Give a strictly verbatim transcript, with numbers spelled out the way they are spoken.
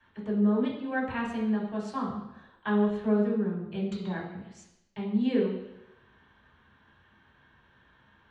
At the moment you are passing the poisson, I will throw the room into darkness, and you